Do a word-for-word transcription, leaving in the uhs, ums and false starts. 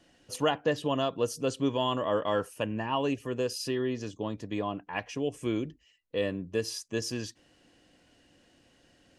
Let's wrap this one up. Let's let's move on. Our our finale for this series is going to be on actual food, and this this is